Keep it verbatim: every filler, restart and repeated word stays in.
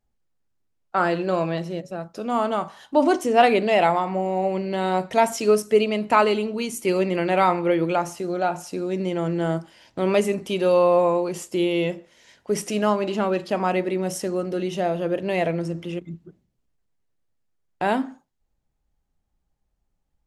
Ah, il nome, sì, esatto. No, no. Boh, forse sarà che noi eravamo un eh, classico sperimentale linguistico, quindi non eravamo proprio classico classico, quindi non, non ho mai sentito questi, questi nomi, diciamo, per chiamare primo e secondo liceo, cioè per noi erano semplicemente... Eh?